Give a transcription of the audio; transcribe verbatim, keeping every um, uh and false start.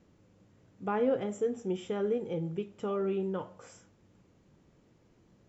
Bio Essence Michelin and Victorinox